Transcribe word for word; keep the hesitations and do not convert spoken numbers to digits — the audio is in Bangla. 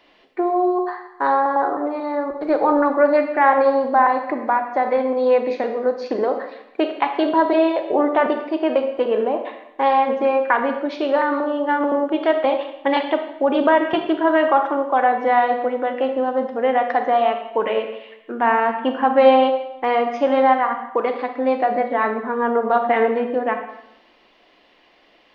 একটু আহ মানে ওই যে অন্য গ্রহের প্রাণী বা একটু বাচ্চাদের নিয়ে বিষয়গুলো ছিল। ঠিক একইভাবে উল্টা দিক থেকে দেখতে গেলে আহ, যে কাবি খুশি গাম গাম মুভিটাতে মানে একটা পরিবারকে কিভাবে গঠন করা যায়, পরিবারকে কিভাবে ধরে রাখা যায় এক করে, বা কিভাবে আহ, ছেলেরা রাগ করে থাকলে তাদের রাগ ভাঙানো বা ফ্যামিলিকেও রাগ